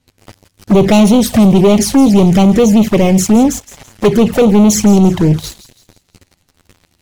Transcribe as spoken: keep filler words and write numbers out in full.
De casos tan diversos i amb tantes diferències, detecta algunes similituds.